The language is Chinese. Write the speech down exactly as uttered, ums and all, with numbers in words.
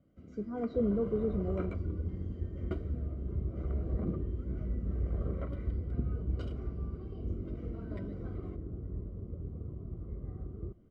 其他的事情都不是什么问题。